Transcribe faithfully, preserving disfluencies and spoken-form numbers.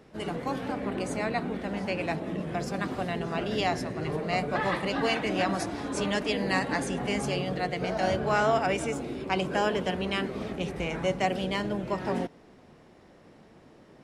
De los costos, porque se habla justamente que las personas con anomalías o con enfermedades poco frecuentes, digamos, si no tienen una asistencia y un tratamiento adecuado, a veces al Estado le terminan este, determinando un costo muy